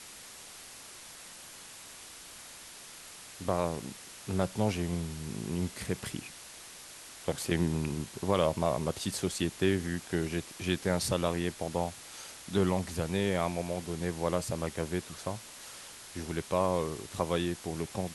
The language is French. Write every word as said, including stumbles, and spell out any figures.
Bah, maintenant j'ai une, une crêperie. Donc c'est une, voilà, ma, ma petite société, vu que j'ai j'ai été un salarié pendant de longues années, et à un moment donné, voilà, ça m'a gavé tout ça. Je voulais pas euh, travailler pour le compte